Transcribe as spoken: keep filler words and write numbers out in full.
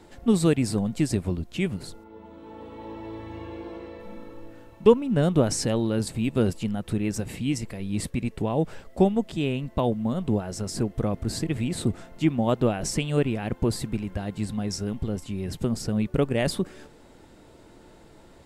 nos horizontes evolutivos. Dominando as células vivas de natureza física e espiritual, como que empalmando-as a seu próprio serviço, de modo a senhorear possibilidades mais amplas de expansão e progresso,